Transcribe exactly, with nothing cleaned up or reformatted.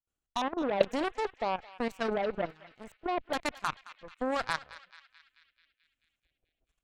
All the identical thought for so low down is flat like a top for four hours.